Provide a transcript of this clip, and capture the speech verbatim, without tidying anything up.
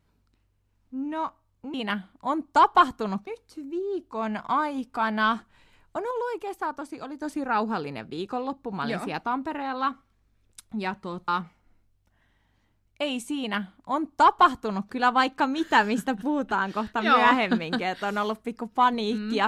No, Niina, on tapahtunut nyt viikon aikana. On ollut oikeastaan tosi, oli tosi rauhallinen viikonloppu. Mä olin Joo. siellä Tampereella. Ja tota, ei siinä. On tapahtunut kyllä vaikka mitä, mistä puhutaan kohta myöhemminkin. Että on ollut pikku paniikkia